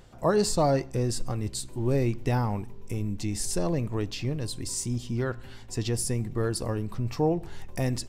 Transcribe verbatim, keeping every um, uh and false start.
R S I is on its way down in the selling region, as we see here, suggesting bears are in control, and